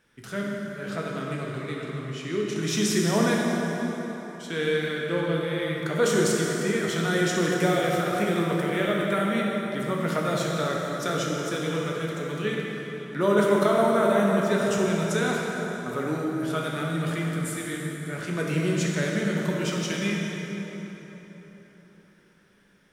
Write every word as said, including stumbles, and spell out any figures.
איתכם, אחד המאמנים הגדולים בשיעיות, שלישי סימאונה, שדור, אני מקווה שהוא יסכים איתי, השנה יש לו אתגר הכי גדול בקריירה לטעמי, לבנות מחדש את הקבוצה שהוא רוצה לראות באתלטיקו מדריד, לא הולך לו כמה עונה, עדיין הוא מצליח איכשהו לנצח, אבל הוא אחד המאמנים הכי אינטנסיביים והכי מדהימים שקיימים, במקום ראשון שני,